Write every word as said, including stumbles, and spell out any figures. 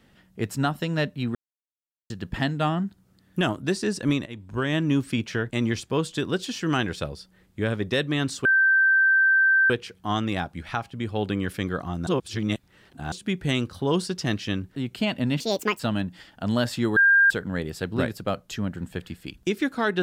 It's nothing that you really need to depend on. No, this is, I mean, a brand new feature, and you're supposed to, let's just remind ourselves, you have a dead man switch switch on the app. You have to be holding your finger on that. So you have to be paying close attention. You can't initiate summon unless you're within a certain radius. I believe right. It's about two hundred fifty feet. If your car does